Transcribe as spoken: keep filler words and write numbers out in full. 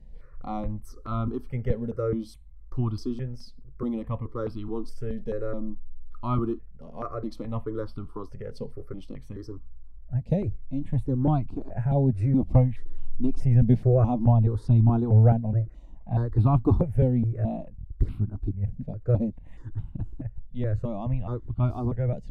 And um, if you can get rid of those poor decisions, bring in a couple of players that he wants to, then um, I would I'd expect nothing less than for us to get a top four finish next season. Okay, interesting. Mike, how would you approach next season before I have my little say, my little rant on it? Because uh, I've got a very uh, different opinion. But go ahead. Yeah, so I mean, I, I, I would go back to